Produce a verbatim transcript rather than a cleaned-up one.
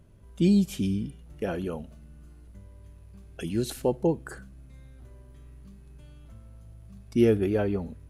第一题要用 a useful book， 第二个要用